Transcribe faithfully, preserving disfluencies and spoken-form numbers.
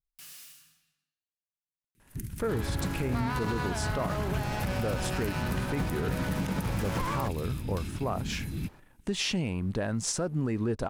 First came the little start, the straightened figure, the pallor or flush, the shamed and suddenly lit